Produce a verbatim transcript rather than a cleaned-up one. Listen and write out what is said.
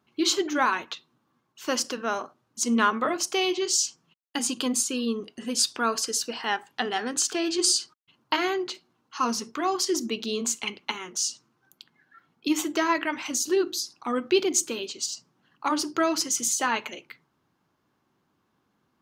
You should write, first of all, the number of stages. As you can see in this process we have eleven stages, and how the process begins and ends. If the diagram has loops or repeated stages, or the process is cyclic.